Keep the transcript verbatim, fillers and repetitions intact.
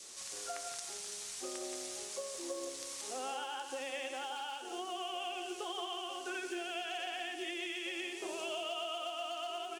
A te na konto drżeni to